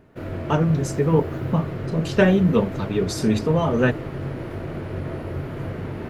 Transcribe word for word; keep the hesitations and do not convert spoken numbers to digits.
あるんですけど、ま、その北インドの旅をする人は、だい